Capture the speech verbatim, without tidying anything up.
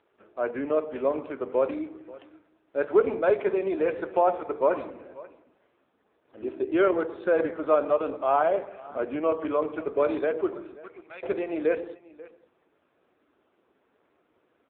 I do not belong to the body, that wouldn't make it any less a part of the body. And if the ear were to say, because I'm not an eye, I do not belong to the body, that wouldn't make it any less.